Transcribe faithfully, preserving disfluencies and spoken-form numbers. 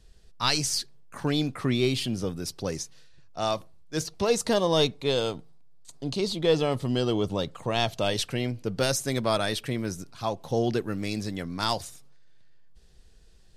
ice cream creations of this place. Uh, this place kind of like, uh, in case you guys aren't familiar with like craft ice cream, the best thing about ice cream is how cold it remains in your mouth.